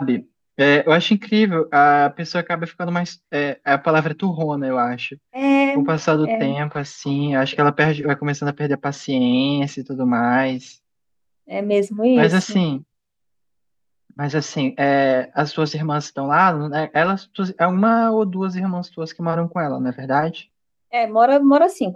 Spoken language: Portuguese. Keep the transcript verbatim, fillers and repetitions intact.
sabe? É, eu acho incrível, a pessoa acaba ficando mais. É, a palavra é turrona, eu acho. É, Com o passar do é, tempo, assim, eu acho que ela perde, vai começando a perder a paciência e tudo mais. é mesmo Mas isso. assim, mas assim, é, as suas irmãs estão lá, né? Elas, tu- é uma ou duas irmãs tuas que moram com ela, não é verdade? É, mora, mora assim,